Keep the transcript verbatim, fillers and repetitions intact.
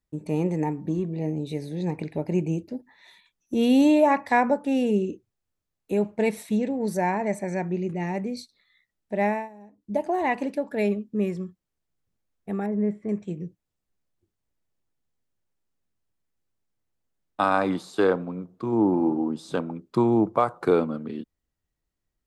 entende? Na Bíblia, em Jesus, naquilo que eu acredito. E acaba que eu prefiro usar essas habilidades para declarar aquilo que eu creio mesmo. É mais nesse sentido. Ah, isso é muito, isso é muito bacana mesmo.